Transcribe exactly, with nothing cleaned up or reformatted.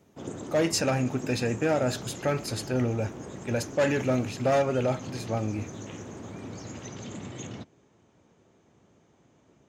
Kaitselahingutes jäi pearaskus prantslaste õlule, kellest paljud langesid laevade lahkudes vangi.